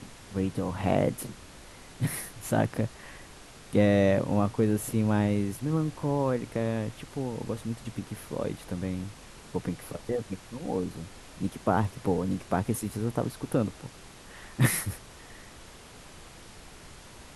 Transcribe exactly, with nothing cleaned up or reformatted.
Radiohead, saca? Que é uma coisa assim mais melancólica. Tipo, eu gosto muito de Pink Floyd também. Pô, Pink Floyd é bem famoso. Nick Park, pô, Nick Park esses dias eu tava escutando, pô.